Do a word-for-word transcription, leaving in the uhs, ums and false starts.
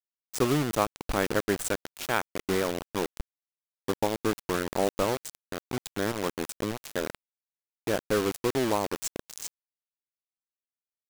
Saloons occupied every second shack at Yale and Hope. Revolvers were in all belts, and each man was his own sheriff. Yet there was little lawlessness.